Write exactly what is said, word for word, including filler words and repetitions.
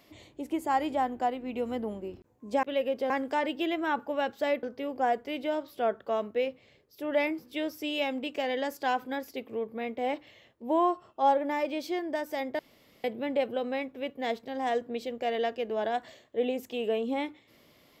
इसकी सारी जानकारी वीडियो में दूंगी। जहाँ पे लेके जानकारी के लिए मैं आपको वेबसाइट बोलती हूँ गायत्री जॉब्स डॉट कॉम पे। स्टूडेंट्स, जो C M D Kerala staff nurse recruitment है वो organisation the centre management development with national health mission Kerala के द्वारा रिलीज़ की गई हैं।